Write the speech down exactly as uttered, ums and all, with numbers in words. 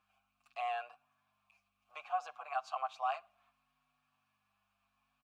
And because they're putting out so much light,